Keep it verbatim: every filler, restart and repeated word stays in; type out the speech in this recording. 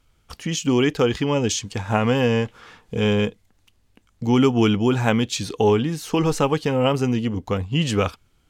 تویش دوره تاریخی ما داشتیم که همه گل و بلبل، همه چیز عالی، صلح و صفا کنار هم زندگی بکنن، هیچ وقت